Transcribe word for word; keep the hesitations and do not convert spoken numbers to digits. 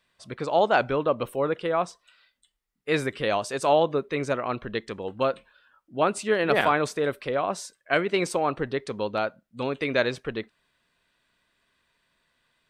because all that build up before the chaos is the chaos. It's all the things that are unpredictable. But once you're in a yeah. final state of chaos, everything is so unpredictable that the only thing that is predictable